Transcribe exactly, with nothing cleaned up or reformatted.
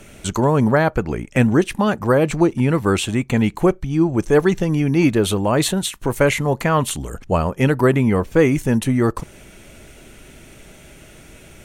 is growing rapidly, and Richmont Graduate University can equip you with everything you need as a licensed professional counselor while integrating your faith into your